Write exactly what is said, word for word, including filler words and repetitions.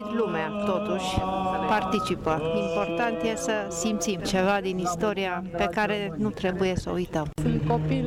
Lumea, totuși, participă. Important e să simțim ceva din istoria pe care nu trebuie să o uităm. Sunt copil